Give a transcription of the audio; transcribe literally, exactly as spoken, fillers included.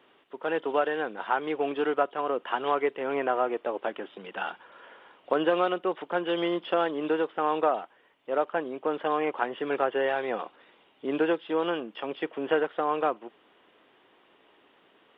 북한의 도발에는 한미 공조를 바탕으로 단호하게 대응해 나가겠다고 밝혔습니다. 권 장관은 또 북한 주민이 처한 인도적 상황과 열악한 인권 상황에 관심을 가져야 하며 인도적 지원은 정치 군사적 상황과 무...